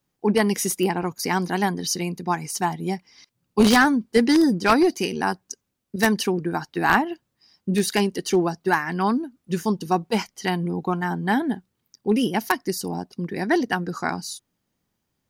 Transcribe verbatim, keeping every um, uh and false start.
Och den existerar också i andra länder, så det är inte bara i Sverige. Och Jante bidrar ju till att, vem tror du att du är? Du ska inte tro att du är någon. Du får inte vara bättre än någon annan. Och det är faktiskt så att om du är väldigt ambitiös